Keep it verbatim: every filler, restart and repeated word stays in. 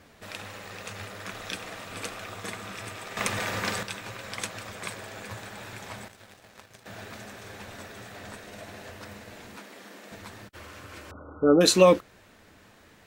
Now this log